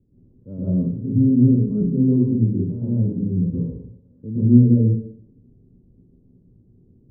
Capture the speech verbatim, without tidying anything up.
Uh, when, when it first goes into the tag info, and when they